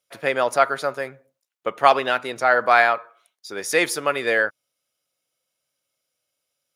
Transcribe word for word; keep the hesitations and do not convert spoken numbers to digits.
to pay Mel Tucker something, but probably not the entire buyout. So they saved some money there.